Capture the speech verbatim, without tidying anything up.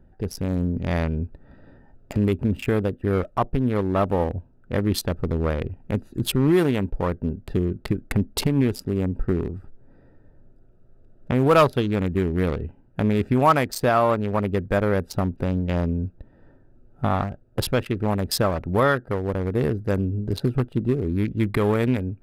practicing and and making sure that you're upping your level every step of the way. It's it's really important to, to continuously improve. I mean, what else are you going to do, really? I mean, if you want to excel and you want to get better at something, and uh, especially if you want to excel at work or whatever it is, then this is what you do. You you go in and